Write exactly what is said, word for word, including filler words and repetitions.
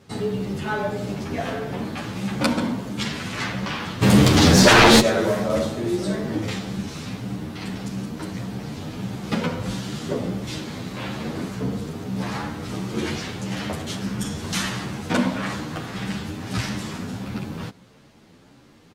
We need to tie everything together.